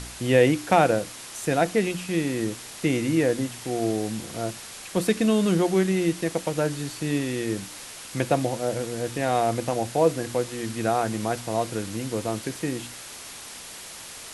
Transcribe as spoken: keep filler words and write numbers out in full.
E aí, cara, será que a gente teria ali, tipo. é, tipo, eu sei que no, no jogo ele tem a capacidade de se. Metamor é, é, tem a metamorfose, né? Ele pode virar animais, falar outras línguas, tá? Não sei se